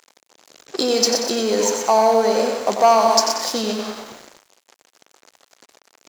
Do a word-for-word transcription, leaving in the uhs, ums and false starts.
It is only about him.